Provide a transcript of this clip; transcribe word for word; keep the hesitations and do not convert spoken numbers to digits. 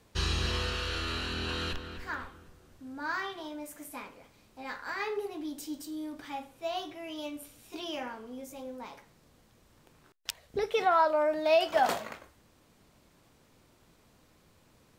Hi, my name is Cassandra, and I'm going to be teaching you Pythagorean theorem using Lego. Look at all our Lego.